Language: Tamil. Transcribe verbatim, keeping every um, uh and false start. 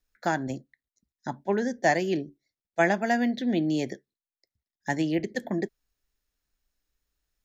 உட்கார்ந்தேன். அப்பொழுது தரையில் பளபளவென்று மின்னியது. அதை எடுத்துக்கொண்டு